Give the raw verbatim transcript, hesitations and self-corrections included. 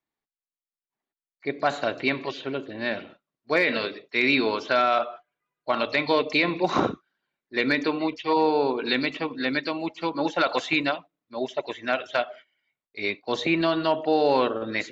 ¿Qué pasatiempo suelo tener? Bueno, te digo, o sea, cuando tengo tiempo, le meto mucho, le meto, le meto mucho, me gusta la cocina, me gusta cocinar, o sea, eh, cocino no por